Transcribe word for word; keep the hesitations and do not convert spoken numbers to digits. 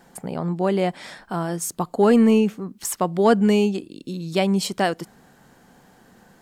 Он более э, спокойный, свободный, и я не считаю...